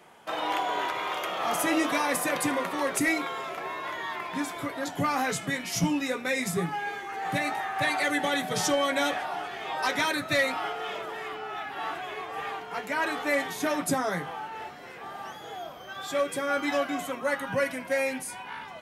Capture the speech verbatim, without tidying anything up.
I'll see you guys September fourteenth. This, this crowd has been truly amazing. Thank, thank everybody for showing up. I gotta thank, I gotta thank Showtime. Showtime, we gonna do some record-breaking things.